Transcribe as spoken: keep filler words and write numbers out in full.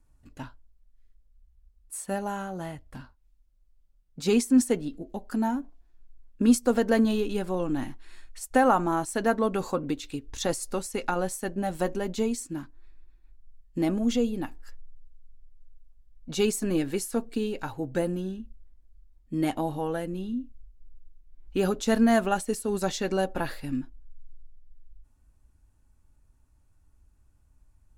Ta. Celá léta. Jason sedí u okna, místo vedle něj je volné. Stella má sedadlo do chodbičky, přesto si ale sedne vedle Jasona. Nemůže jinak. Jason je vysoký a hubený, neoholený. Jeho černé vlasy jsou zašedlé prachem.